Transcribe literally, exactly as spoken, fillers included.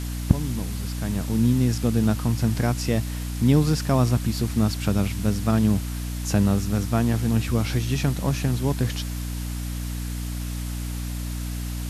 pomimo uzyskania unijnej zgody na koncentrację, nie uzyskała zapisów na sprzedaż w wezwaniu. Cena z wezwania wynosiła sześćdziesiąt osiem złotych